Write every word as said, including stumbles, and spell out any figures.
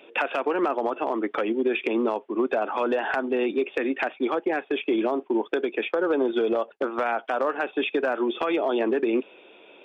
تصور مقامات آمریکایی بودش که این ناوگروه در حال حمل یک سری تسلیحاتی هستش که ایران فروخته به کشور ونزوئلا و قرار هستش که در روزهای آینده به این